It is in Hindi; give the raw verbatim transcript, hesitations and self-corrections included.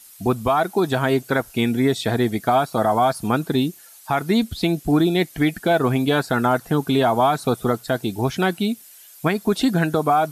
बुधवार को जहां एक तरफ केंद्रीय शहरी विकास और आवास मंत्री हरदीप सिंह पुरी ने ट्वीट कर रोहिंग्या शरणार्थियों के लिए आवास और सुरक्षा की घोषणा की, वहीं कुछ ही घंटों बाद